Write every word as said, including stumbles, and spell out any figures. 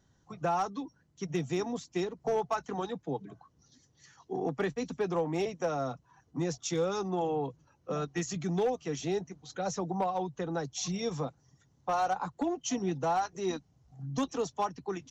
cuidado que devemos ter com o patrimônio público. O, o prefeito Pedro Almeida, neste ano, uh, designou que a gente buscasse alguma alternativa para a continuidade do transporte coletivo